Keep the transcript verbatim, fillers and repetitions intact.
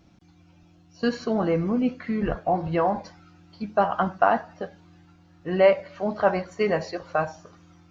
Ce sont les molécules ambiantes qui par impact les font traverser la surface.